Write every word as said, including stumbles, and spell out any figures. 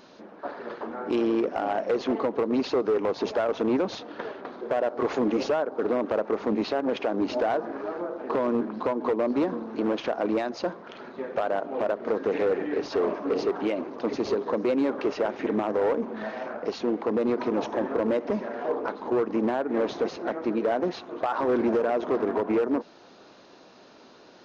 y uh, es un compromiso de los Estados Unidos para profundizar, perdón, para profundizar nuestra amistad con, con Colombia y nuestra alianza para, para proteger ese, ese bien. Entonces el convenio que se ha firmado hoy es un convenio que nos compromete a coordinar nuestras actividades bajo el liderazgo del gobierno.